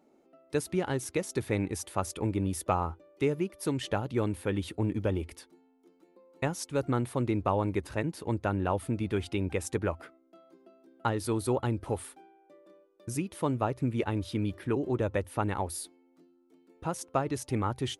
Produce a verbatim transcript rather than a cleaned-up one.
Das Bier als Gästefan ist fast ungenießbar, der Weg zum Stadion völlig unüberlegt. Erst wird man von den Bauern getrennt und dann laufen die durch den Gästeblock. Also so ein Puff. Sieht von weitem wie ein Chemieklo oder Bettpfanne aus. Passt beides thematisch